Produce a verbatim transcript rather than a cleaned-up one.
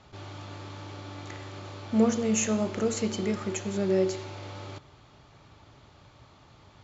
можно еще вопрос я тебе хочу задать